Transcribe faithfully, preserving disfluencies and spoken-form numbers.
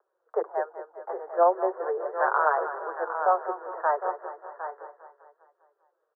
Look at him, and the dull misery in her eyes was insulting to Tiger.